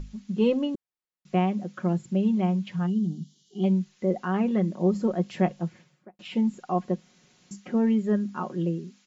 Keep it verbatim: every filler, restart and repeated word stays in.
Gaming is banned across mainland China, and the island also attracts a fraction of the tourism outlay.